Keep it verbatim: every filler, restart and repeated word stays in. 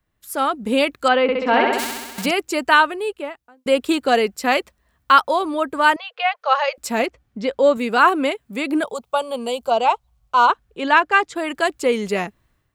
सँ भेंट करैत छथि जे चेतावनीकेँ अनदेखी करैत छथि आ ओ मोटवानीकेँ कहैत छथि जे ओ विवाहमे विघ्न उत्पन्न नहि करय आ इलाका छोड़ि कऽ चलि जाय।